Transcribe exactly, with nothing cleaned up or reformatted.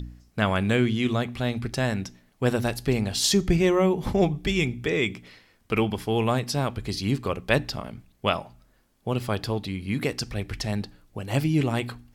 Now I know you like playing pretend, whether that's being a superhero or being big, but all before lights out because you've got a bedtime. Well, what if I told you you get to play pretend whenever you like,